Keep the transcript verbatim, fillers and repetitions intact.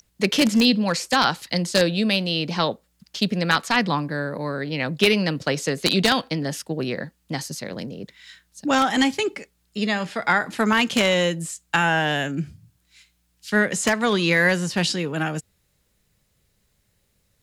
the kids need more stuff. And so you may need help keeping them outside longer or, you know, getting them places that you don't in the school year necessarily need. So. Well, and I think, you know, for our, for my kids, um, for several years, especially when I was